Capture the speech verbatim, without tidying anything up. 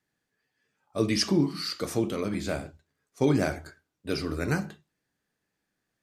El discurs, que fou televisat, fou llarg, desordenat?